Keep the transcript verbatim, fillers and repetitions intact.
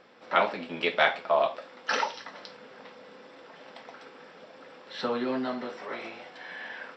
I don't think you can get back up. So you're number three.